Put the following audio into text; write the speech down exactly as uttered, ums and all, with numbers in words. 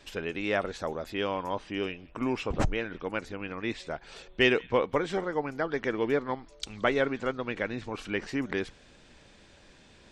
hostelería, restauración, ocio, incluso también el comercio minorista. Pero por, por eso es recomendable que el gobierno vaya arbitrando mecanismos flexibles